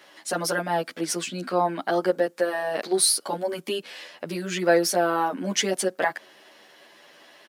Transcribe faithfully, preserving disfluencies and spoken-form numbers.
samozrejme aj k príslušníkom el gé bé té plus komunity, využívajú sa mučiace praktiky.